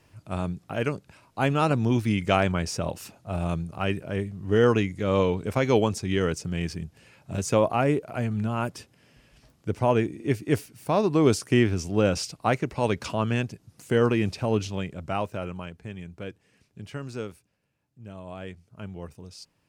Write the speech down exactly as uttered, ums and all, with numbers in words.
Um, I don't. I'm not a movie guy myself. Um, I, I rarely go. If I go once a year, it's amazing. Uh, so I, I am not the probably. If if Father Lewis gave his list, I could probably comment fairly intelligently about that, in my opinion. But in terms of, no, I I'm worthless.